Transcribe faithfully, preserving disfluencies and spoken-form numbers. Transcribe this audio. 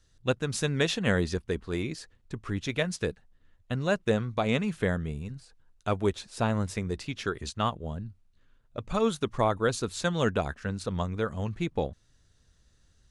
Let them send missionaries, if they please, to preach against it, and let them, by any fair means, of which silencing the teacher is not one, oppose the progress of similar doctrines among their own people.